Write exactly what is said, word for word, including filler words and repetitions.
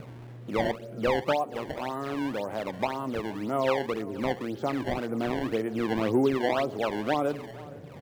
that they thought was armed or had a bomb. They didn't know, but he was making some kind of demands. They didn't even know who he was, what he wanted.